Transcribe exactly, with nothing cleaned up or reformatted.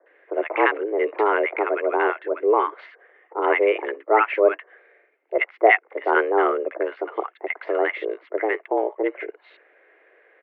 The cabin, entirely covered without with moss, ivy, and brushwood. Its depth is unknown because the hot exhalations prevent all entrance.